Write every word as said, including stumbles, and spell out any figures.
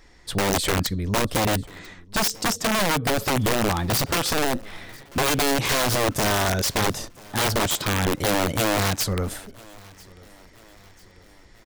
It's where the insurance can be located. Just just tell me what goes through your mind. Just a person that maybe hasn't uh, spent as much time in, in that sort of